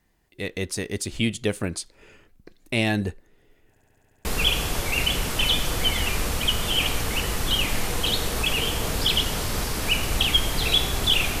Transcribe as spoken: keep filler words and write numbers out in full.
It, it's a, it's a huge difference. And